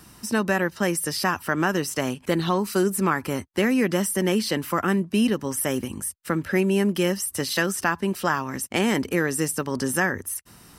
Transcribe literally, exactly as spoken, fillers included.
There's no better place to shop for Mother's Day than Whole Foods Market. They're your destination for unbeatable savings, from premium gifts to show-stopping flowers and irresistible desserts.